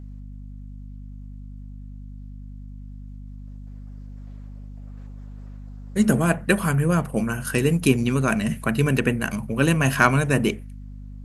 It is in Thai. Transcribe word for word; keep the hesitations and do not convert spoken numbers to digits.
เอ้ยแต่ว่าด้วยความที่ว่าผมนะเคยเล่นเกมนี้มาก่อนเนี่ยก่อนที่มันจะเป็นหนังผมก็เล่น Minecraft มาตั้งแต่เด็ก